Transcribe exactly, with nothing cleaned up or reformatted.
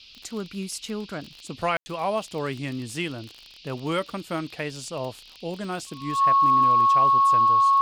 to abuse children. So prior to our story here in New Zealand, there were confirmed cases of organised abuse happening in early childhood centres.